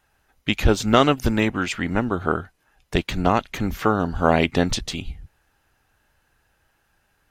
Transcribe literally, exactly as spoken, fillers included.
Because none of the neighbors remember her, they cannot confirm her identity.